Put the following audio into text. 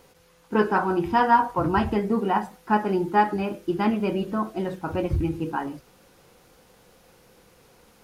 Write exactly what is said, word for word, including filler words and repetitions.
Protagonizada por Michael Douglas, Kathleen Turner y Danny DeVito en los papeles principales.